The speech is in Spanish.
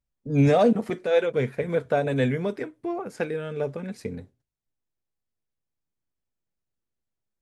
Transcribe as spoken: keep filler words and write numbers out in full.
No, y no fuiste a ver Oppenheimer, estaban en el mismo tiempo, salieron las dos en el cine.